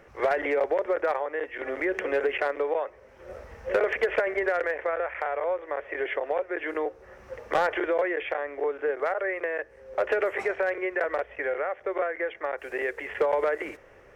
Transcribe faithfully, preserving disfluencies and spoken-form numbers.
ولی‌آباد و دهانه جنوبی تونل کندوان. ترافیک سنگین در محور هراز مسیر شمال به جنوب، محدوده‌های شنگلده و رینه و ترافیک سنگین در مسیر رفت و برگشت محدوده پیست آبلی.